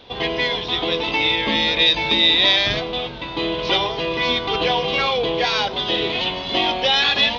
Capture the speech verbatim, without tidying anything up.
Music when they hear it in the air. Some people don't know God when they feel down in